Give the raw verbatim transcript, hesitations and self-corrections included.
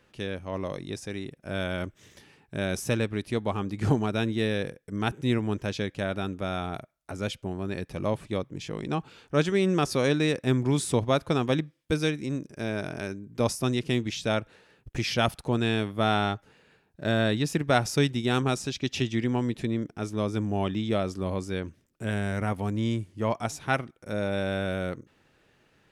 که حالا یه سری سلبریتی ها با همدیگه اومدن یه متنی رو منتشر کردن و ازش به عنوان ائتلاف یاد میشه و اینا. راجع به این مسائل امروز صحبت کنم، ولی بذارید این داستان یه کمی بیشتر پیشرفت کنه و یه سری بحث‌های دیگه هم هستش که چجوری ما میتونیم از لحاظ مالی یا از لحاظ روانی یا از هر